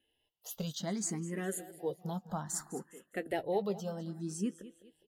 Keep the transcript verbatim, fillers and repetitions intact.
Встречались они раз в год на Пасху, когда оба делали визит